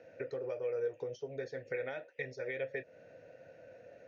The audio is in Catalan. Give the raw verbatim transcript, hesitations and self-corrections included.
pertorbadora del consum desenfrenat ens haguera fet